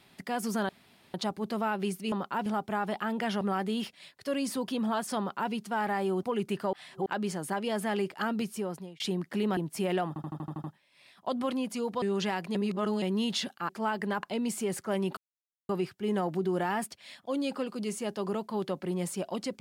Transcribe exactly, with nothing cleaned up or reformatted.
Taká Zuzana Čaputová vyzdvihla a práve angažo mladých, ktorí sú kým hlasom a vytvárajú politikov, aby sa zaviazali k ambicioznejším klimatým cieľom. Odborníci upozorňujú, že ak nevyboruje nič a tlak na emisie skleníkových plynov budú rásť, o niekoľko desiatok rokov to prinesie oteplenie